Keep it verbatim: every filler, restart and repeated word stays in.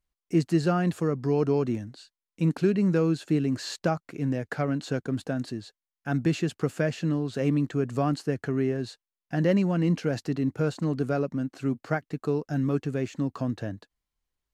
is designed for a broad audience, including those feeling stuck in their current circumstances, ambitious professionals aiming to advance their careers, and anyone interested in personal development through practical and motivational content.